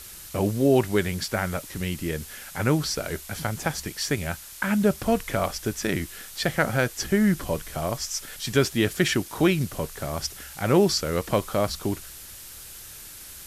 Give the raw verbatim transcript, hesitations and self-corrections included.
award-winning stand-up comedian, and also a fantastic singer and a podcaster too. Check out her two podcasts. She does the Official Queen podcast and also a podcast called